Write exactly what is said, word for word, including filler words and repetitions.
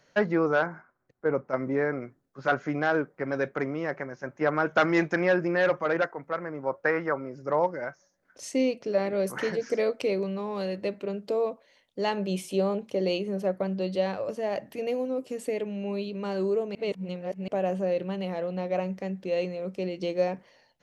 ayuda, pero también, pues al final que me deprimía, que me sentía mal, también tenía el dinero para ir a comprarme mi botella o mis drogas. Sí, Y claro, es que yo pues, creo que uno de de pronto la ambición que le dicen, o sea, cuando ya, o sea, tiene uno que ser muy maduro para saber manejar una gran cantidad de dinero que le llega